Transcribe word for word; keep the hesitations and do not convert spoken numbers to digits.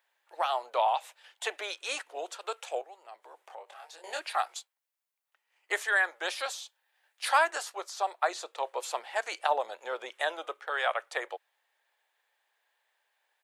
round off, to be equal to the total number of protons and neutrons. If you're ambitious, try this with some isotope of some heavy element near the end of the periodic table.